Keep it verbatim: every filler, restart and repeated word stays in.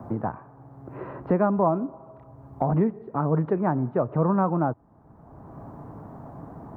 있습니다. 제가 한번 어릴, 아, 어릴 적이 아니죠. 결혼하고 나서